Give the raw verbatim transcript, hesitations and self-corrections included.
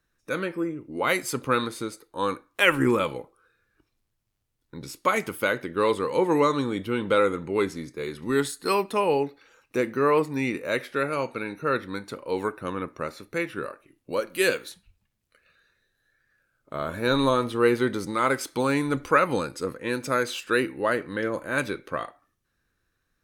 systemically white supremacist on every level. And despite the fact that girls are overwhelmingly doing better than boys these days, we're still told that girls need extra help and encouragement to overcome an oppressive patriarchy. What gives? Uh, Hanlon's razor does not explain the prevalence of anti-straight white male agitprop.